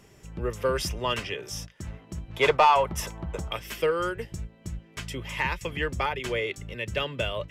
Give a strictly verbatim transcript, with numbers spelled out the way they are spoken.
reverse lunges. Get about a third to half of your body weight in a dumbbell